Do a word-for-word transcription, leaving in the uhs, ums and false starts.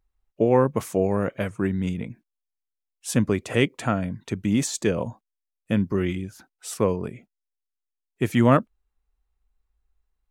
or before every meeting. Simply take time to be still and breathe slowly. If you aren't